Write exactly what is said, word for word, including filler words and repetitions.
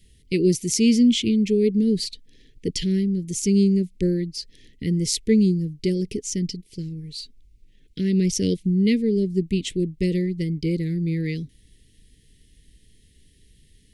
It was the season she enjoyed most, the time of the singing of birds and the springing of delicate-scented flowers. I myself never loved the beechwood better than did our Muriel.